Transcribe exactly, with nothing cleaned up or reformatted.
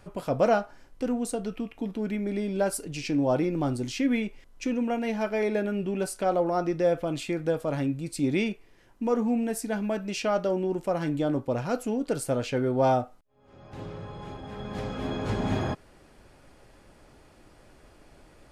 په خبره تر اوسه د توت کلتوري ملي لس جشنواري نمانځل شوي چې لومړنۍ هغه یې له نن دولس کاله وړاندې د پنجشیر د فرهنګي څیرې مرحوم نصیر احمد نشاد او نور فرهنګیانو پر هڅو ترسره شوې وه.